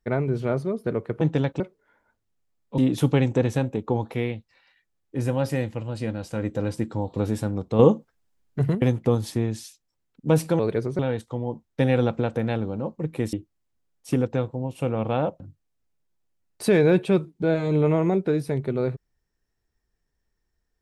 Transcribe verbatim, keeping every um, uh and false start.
grandes rasgos de lo que puede la clase. Y súper interesante, como que es demasiada información, hasta ahorita la estoy como procesando todo, Ujú. pero entonces, básicamente Podrías hacer. la es como tener la plata en algo, ¿no? Porque si, si la tengo como solo ahorrada, Sí, de hecho, eh, en lo normal te dicen que lo dejes